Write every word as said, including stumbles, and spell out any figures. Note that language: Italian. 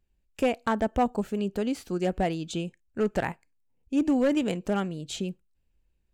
che ha da poco finito gli studi a Parigi, Lautrec. I due diventano amici.